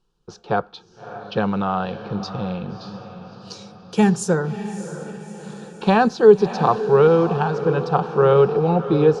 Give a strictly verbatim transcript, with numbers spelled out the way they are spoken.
has kept Gemini contained. Cancer. Cancer is a tough road, has been a tough road. It won't be as